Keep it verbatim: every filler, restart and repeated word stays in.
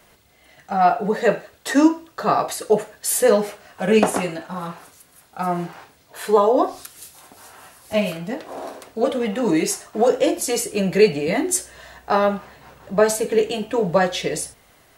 Uh, we have two cups of self-raising uh, um, flour, and what we do is we add these ingredients um, basically in two batches.